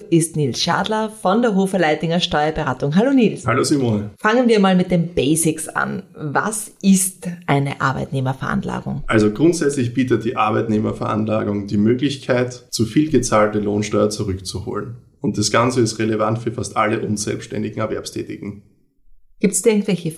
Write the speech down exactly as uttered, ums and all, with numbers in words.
ist Nils Schadler von der Hofer Leitinger Steuerberatung. Hallo Nils. Hallo Simone. Fangen wir mal mit den Basics an. Was ist eine Arbeitnehmerveranlagung? Also grundsätzlich bietet die Arbeitnehmerveranlagung die Möglichkeit, zu viel gezahlte Lohnsteuer zurückzuholen. Und das Ganze ist relevant für fast alle unselbstständigen Erwerbstätigen. Gibt es da irgendwelche